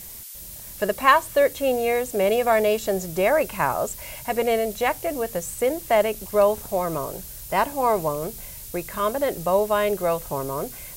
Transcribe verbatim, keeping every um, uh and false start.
For the past thirteen years, many of our nation's dairy cows have been injected with a synthetic growth hormone. That hormone, recombinant bovine growth hormone,